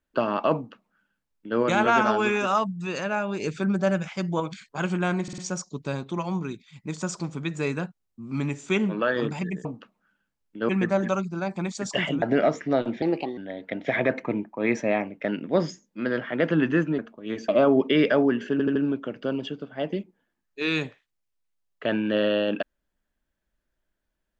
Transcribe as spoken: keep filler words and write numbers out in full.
بتاع اب، اللي هو يا الراجل لهوي عندكم. يا اب، يا لهوي الفيلم ده انا بحبه أوي. عارف اللي انا نفسي اسكن، كنت طول عمري نفسي اسكن في بيت زي ده من الفيلم. والله انا بحب الفيلم اب اللي هو ده بجد لدرجه ان انا كان نفسي اسكن في بيت. بعدين اصلا الفيلم كان كان فيه حاجات كانت كويسه يعني. كان بص من الحاجات اللي ديزني كانت كويسه، او ايه اول فيلم فيلم كرتون انا شفته في حياتي ايه؟ كان آه،